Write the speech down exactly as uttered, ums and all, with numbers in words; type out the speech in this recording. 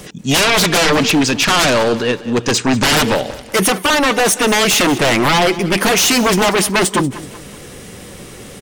years ago when she was a child it, with this revival. It's a Final Destination thing, right? Because she was never supposed to